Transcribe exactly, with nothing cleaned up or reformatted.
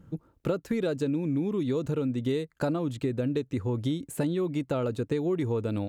ಪೃಥ್ವಿರಾಜನು ನೂರು ಯೋಧರೊಂದಿಗೆ ಕನೌಜ್ಗೆ ದಂಡೆತ್ತಿ ಹೋಗಿ ಸಂಯೋಗಿತಾಳ ಜೊತೆ ಓಡಿಹೋದನು.